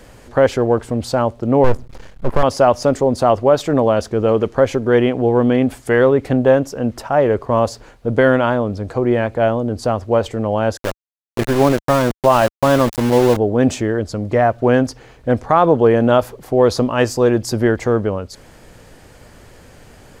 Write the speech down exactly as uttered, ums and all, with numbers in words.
Pressure works from south to north. Across south central and southwestern Alaska, though, the pressure gradient will remain fairly condensed and tight across the Barren Islands and Kodiak Island in southwestern Alaska. If you're going to try and fly, plan on some low-level wind shear and some gap winds, and probably enough for some isolated severe turbulence.